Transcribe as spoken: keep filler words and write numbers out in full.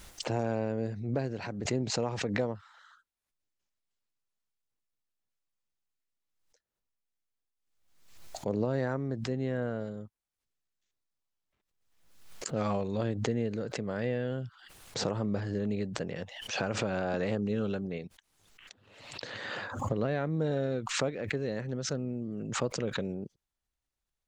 انت مبهدل حبتين بصراحة في الجامعة. والله يا عم الدنيا. اه والله الدنيا دلوقتي معايا بصراحة مبهدلاني جدا، يعني مش عارف الاقيها منين ولا منين. والله يا عم فجأة كده، يعني احنا مثلا من فترة كان